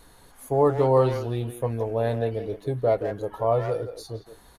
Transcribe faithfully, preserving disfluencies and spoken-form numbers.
Four doors lead from the landing into two bedrooms, a closet, et cetera.